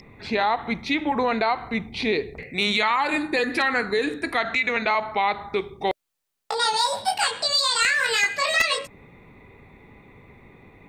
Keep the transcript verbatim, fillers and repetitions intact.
யா பிச்சி போடுவேன்டா பிச்சு. நீ யாருன்னு தெரிஞ்சா நான் வெல்த் கட்டிடுவேன்டா பாத்துக்கோ.